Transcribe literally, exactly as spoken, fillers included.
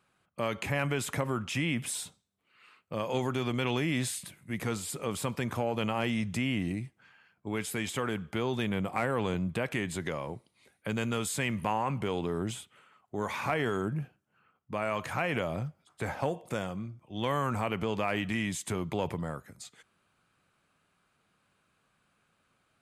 uh, canvas-covered Jeeps uh, over to the Middle East because of something called an I E D, which they started building in Ireland decades ago. And then those same bomb builders were hired by Al-Qaeda to help them learn how to build I E Ds to blow up Americans.